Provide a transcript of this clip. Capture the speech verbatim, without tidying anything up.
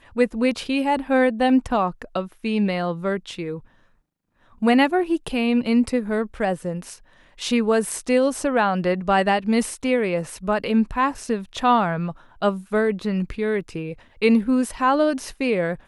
with which he had heard them talk of female virtue. Whenever he came into her presence, she was still surrounded by that mysterious but impassive charm of virgin purity, in whose hallowed sphere